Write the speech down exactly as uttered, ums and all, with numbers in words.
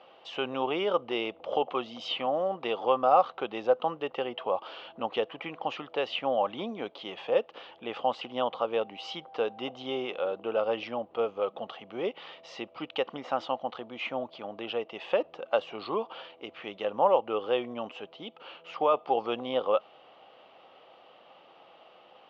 Se nourrir des propositions, des remarques, des attentes des territoires. Donc il y a toute une consultation en ligne qui est faite. Les Franciliens, au travers du site dédié de la région, peuvent contribuer. C'est plus de quatre mille cinq cents contributions qui ont déjà été faites à ce jour. Et puis également lors de réunions de ce type, soit pour venir